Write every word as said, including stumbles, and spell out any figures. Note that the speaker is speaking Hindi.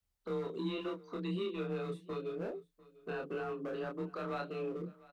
तो ये लोग खुद ही जो है उसको जो है अपना बढ़िया बुक करवा देंगे।